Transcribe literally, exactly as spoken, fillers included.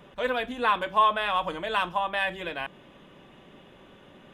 เฮ้ยทำไมพี่ลามไปพ่อแม่วะผมยังไม่ลามพ่อแม่พี่เลยนะ